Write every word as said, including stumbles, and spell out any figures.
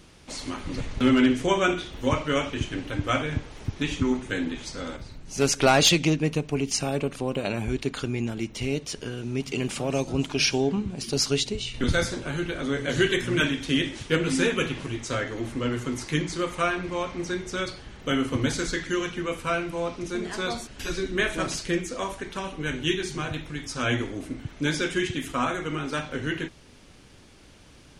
Was machen Sie? Wenn man den Vorwand wortwörtlich nimmt, dann war der nicht notwendig, Sirs. Das Gleiche gilt mit der Polizei. Dort wurde eine erhöhte Kriminalität äh, mit in den Vordergrund geschoben. Ist das richtig? Das heißt, erhöhte, also erhöhte Kriminalität. Wir haben das selber die Polizei gerufen, weil wir von Skins überfallen worden sind, Sirs, weil wir von Messer Security überfallen worden sind. Sirs. Da sind mehrfach Skins aufgetaucht und wir haben jedes Mal die Polizei gerufen. Und dann ist natürlich die Frage, wenn man sagt, erhöhte